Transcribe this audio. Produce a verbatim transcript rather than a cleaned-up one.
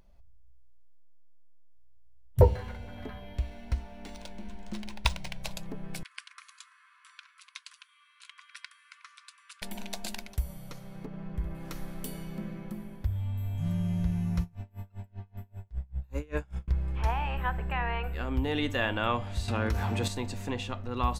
Hey, how's it going? I'm nearly there now, so I just need to finish up the last